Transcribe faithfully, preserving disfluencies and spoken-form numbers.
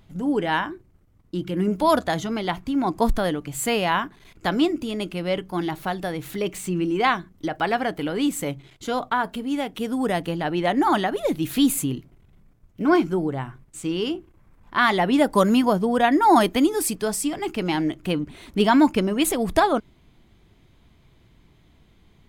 dura y que no importa, yo me lastimo a costa de lo que sea, también tiene que ver con la falta de flexibilidad. La palabra te lo dice. Yo, ah, qué vida, qué dura que es la vida. No, la vida es difícil. No es dura, ¿sí? Ah, la vida conmigo es dura. No, he tenido situaciones que me han, que digamos que me hubiese gustado